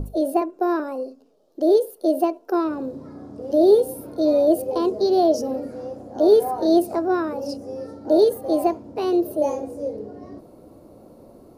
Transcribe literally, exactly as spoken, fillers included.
is a ball. This is a comb. This is an eraser. This is a watch. This is a pencil.